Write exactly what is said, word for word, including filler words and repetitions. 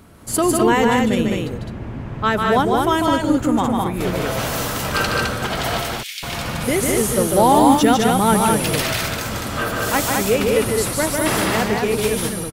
So, so glad, glad you made it. it. I've, I've one, one final accoutrement for you. This, this is the long, long jump, jump module. module. I created it expressly for navigation